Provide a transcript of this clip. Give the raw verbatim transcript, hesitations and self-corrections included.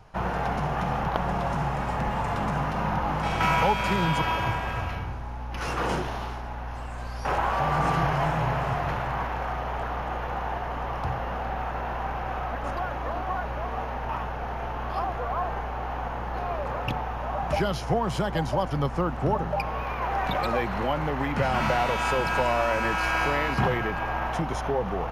Both teams. Just four seconds left in the third quarter. They've won the rebound battle so far, and it's translated to the scoreboard.